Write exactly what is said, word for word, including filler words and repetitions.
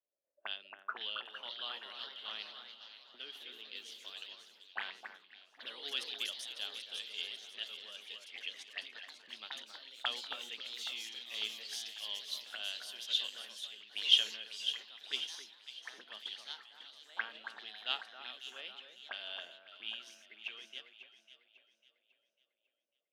Um, call a hotline or a helpline. No feeling is final, and there are always going to be ups and downs, but it is never worth it to just end it, no matter what. I will put a link to a list of uh, suicide hotlines in the show notes. Please, look after yourself. And with that out of the way, uh, please enjoy the episode.